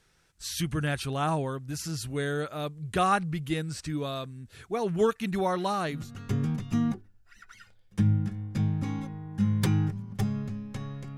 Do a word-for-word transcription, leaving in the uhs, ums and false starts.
Supernatural Hour. This is where uh, God begins to, um, well, work into our lives.